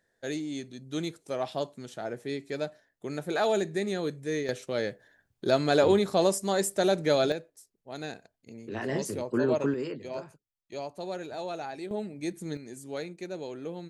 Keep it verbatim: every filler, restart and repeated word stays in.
فريق ادوني اقتراحات مش عارف ايه كده. كنا في الاول الدنيا ودية شوية، لما مم. لقوني خلاص ناقص ثلاث جولات وانا يعني لا خلاص لازم كله يعتبر كله يقلب يعت- بقى. يعتبر الاول عليهم. جيت من اسبوعين كده بقول لهم